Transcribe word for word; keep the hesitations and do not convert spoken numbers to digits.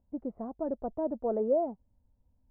இன்னைக்கு சாப்பாடு பத்தாது போலயே.